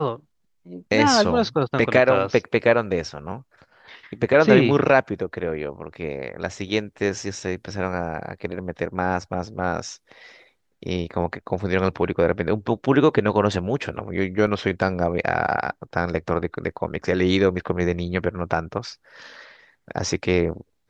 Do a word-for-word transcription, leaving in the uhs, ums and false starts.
Nada, algunas Eso, cosas están pecaron, pe- conectadas. pecaron de eso, ¿no? Y pecaron también muy Sí, rápido, creo yo, porque las siguientes ya se empezaron a, a querer meter más, más, más, y como que confundieron al público de repente. Un pu- público que no conoce mucho, ¿no? Yo, yo no soy tan, ave- a- tan lector de, de cómics. He leído mis cómics de niño, pero no tantos. Así que